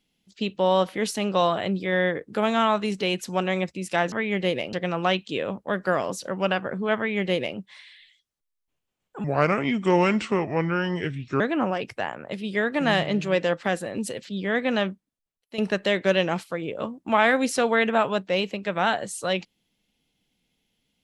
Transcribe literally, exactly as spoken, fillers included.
people, if you're single and you're going on all these dates, wondering if these guys are you're dating, they're going to like you, or girls, or whatever, whoever you're dating. Why don't you go into it wondering if you're, you're going to like them, if you're going to mm. enjoy their presence, if you're going to think that they're good enough for you? Why are we so worried about what they think of us? Like,